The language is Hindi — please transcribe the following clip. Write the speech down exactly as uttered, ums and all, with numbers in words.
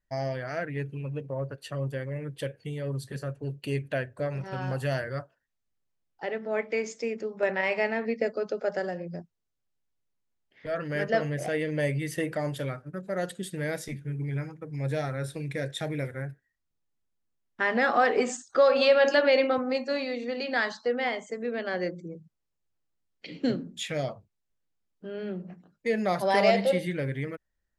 हाँ यार, ये तो मतलब बहुत अच्छा हो जाएगा, मतलब चटनी और उसके साथ वो केक टाइप का, मतलब हाँ। मजा आएगा। अरे बहुत टेस्टी, तू बनाएगा ना भी देखो तो पता लगेगा। यार मैं तो मतलब हमेशा ये मैगी से ही काम चलाता था, पर आज कुछ नया सीखने को मिला, मतलब मजा आ रहा है, सुन के अच्छा भी लग रहा है। है ना। और इसको ये मतलब मेरी मम्मी तो यूजुअली नाश्ते में ऐसे भी बना देती है। अच्छा, हम्म। ये नाश्ते हमारे वाली यहाँ तो चीज ही लग रही है।